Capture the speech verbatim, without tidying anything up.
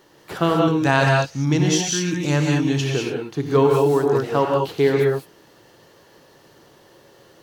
come that ministry ammunition to go forth and help care